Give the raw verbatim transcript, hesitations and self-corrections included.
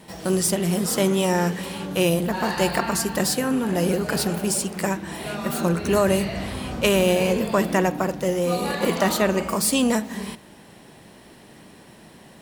donde se les enseña eh, la parte de capacitación, donde hay educación física, el folclore, eh, después está la parte del taller de cocina.